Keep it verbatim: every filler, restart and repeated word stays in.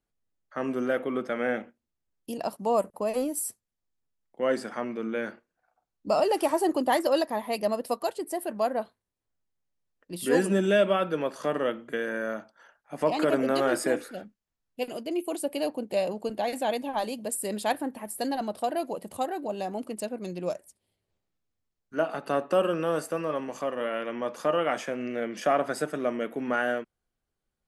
الحمد لله كله تمام. ايه الاخبار؟ كويس. كويس الحمد لله. بقول لك يا حسن، كنت عايزه اقول لك على حاجه. ما بتفكرش تسافر بره للشغل؟ بإذن الله بعد ما اتخرج آه، يعني هفكر كان ان انا قدامي اسافر. فرصه كان قدامي فرصه كده، وكنت وكنت عايزه اعرضها عليك، بس مش عارفه انت هتستنى لما تتخرج وتتخرج ولا ممكن تسافر من دلوقتي. لا، هضطر ان انا استنى لما اخرج لما اتخرج عشان مش هعرف اسافر لما يكون معايا